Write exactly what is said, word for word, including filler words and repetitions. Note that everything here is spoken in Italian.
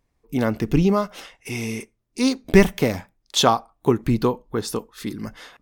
in anteprima e, e perché ci ha colpito questo film.